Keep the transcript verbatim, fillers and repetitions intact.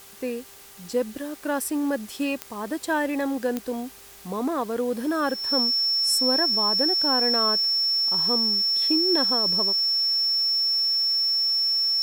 ते जेब्राक्रासिङ्ग् मध्ये पादचारिणं गन्तुं मम अवरोधनार्थं स्वरवादनकारणात् अहं खिन्नः अभवम्।